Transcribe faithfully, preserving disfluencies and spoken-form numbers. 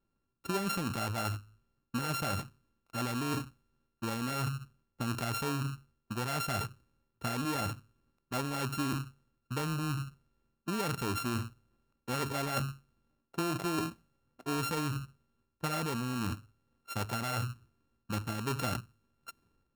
tuwon shinkafa, masa, alale, waina, tankasai, gurasa, taliya, ɗanwake, dambu, miyar taushe, ƴarƙwala, koko, ƙosai, fura da nono, sakwara, dafaduka.